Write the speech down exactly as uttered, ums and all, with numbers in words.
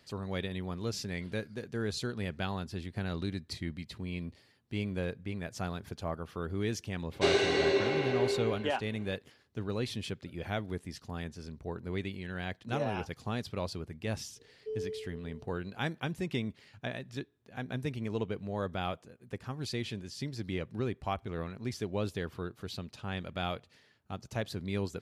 throwing away to anyone listening, that, that there is certainly a balance, as you kind of alluded to, between being the being that silent photographer who is camouflaged in the background, and also understanding yeah. that the relationship that you have with these clients is important. The way that you interact, not yeah. only with the clients but also with the guests, is extremely important. I'm I'm thinking I, I'm, I'm thinking a little bit more about the conversation that seems to be a really popular one. At least it was there for for some time, about uh, the types of meals that